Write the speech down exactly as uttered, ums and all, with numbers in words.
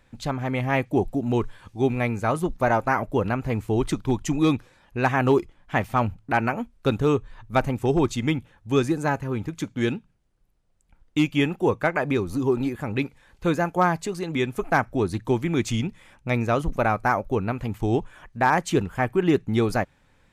một trăm hai mươi hai của cụm một gồm ngành giáo dục và đào tạo của năm thành phố trực thuộc Trung ương là Hà Nội, Hải Phòng, Đà Nẵng, Cần Thơ và thành phố Hồ Chí Minh vừa diễn ra theo hình thức trực tuyến. Ý kiến của các đại biểu dự hội nghị khẳng định, thời gian qua trước diễn biến phức tạp của dịch covid mười chín, ngành giáo dục và đào tạo của năm thành phố đã triển khai quyết liệt nhiều giải